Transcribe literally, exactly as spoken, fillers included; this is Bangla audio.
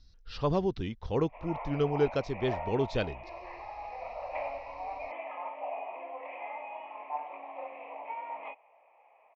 স্বভাবতই খড়গপুর তৃণমূলের কাছে বেশ বড় চ্যালেঞ্জ।